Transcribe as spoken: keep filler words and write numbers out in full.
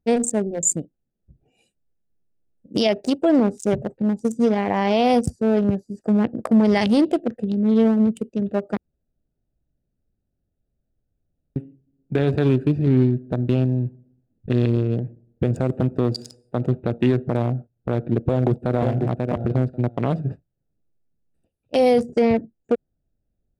Ese día sí. Y aquí pues no sé, porque no sé si dará eso, y no sé cómo, cómo es la gente, porque yo no llevo mucho tiempo acá. Debe ser difícil también eh, pensar tantos, tantos platillos para, para que le puedan gustar a, a, a personas que no conoces. Este,